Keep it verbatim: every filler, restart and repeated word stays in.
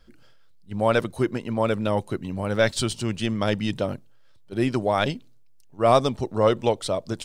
You might have equipment, you might have no equipment, you might have access to a gym, maybe you don't. But either way, rather than put roadblocks up, let's